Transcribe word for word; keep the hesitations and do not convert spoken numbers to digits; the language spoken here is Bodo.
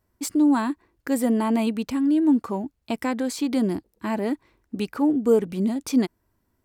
विष्णुआ गोजोन्नानै बिथांनि मुंखौ एकादशी दोनो आरो बिखौ बोर बिनो थिनो।